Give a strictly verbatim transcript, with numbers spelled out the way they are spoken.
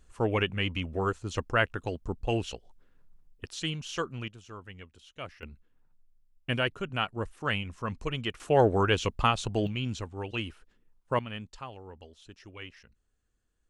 for what it may be worth as a practical proposal. It seems certainly deserving of discussion, and I could not refrain from putting it forward as a possible means of relief from an intolerable situation.